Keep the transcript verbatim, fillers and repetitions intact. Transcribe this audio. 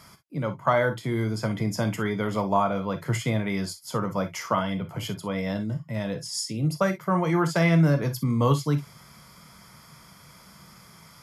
you know, prior to the seventeenth century, there's a lot of like Christianity is sort of like trying to push its way in. And it seems like from what you were saying that it's mostly